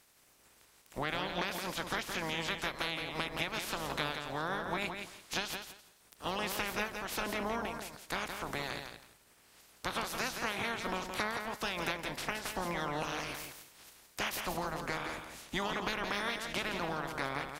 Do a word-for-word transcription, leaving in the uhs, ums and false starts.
We don't listen to Christian music that may, may give us some of God's Word. We just only save that for Sunday mornings. God forbid. Because this right here is the most powerful thing that can transform your life. That's the Word of God. You want a better marriage? Get in the Word of God.